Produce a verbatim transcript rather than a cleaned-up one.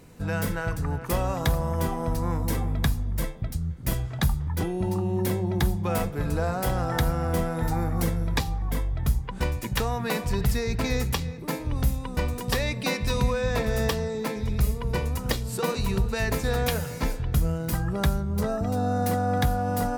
לנגוקו ובבלן They coming to take it, take it away. So you better run, run, run.